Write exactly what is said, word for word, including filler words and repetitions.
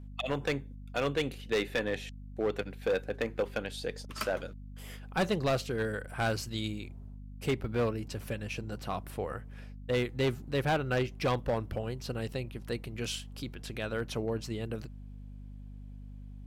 I don't think I don't think they finish fourth and fifth. I think they'll finish sixth and seventh. I think Leicester has the capability to finish in the top four. They they've they've had a nice jump on points, and I think if they can just keep it together towards the end of the